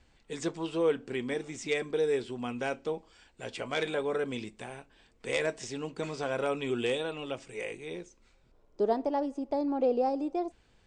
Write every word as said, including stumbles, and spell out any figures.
Él se puso el primer diciembre de su mandato la chamarra y la gorra militar. Espérate, si nunca hemos agarrado ni ulera, no la friegues. Durante la visita en Morelia, el líder